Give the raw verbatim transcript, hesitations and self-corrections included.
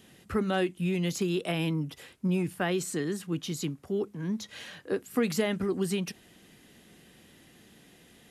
promote unity and new faces, which is important. Uh, for example, it was interesting.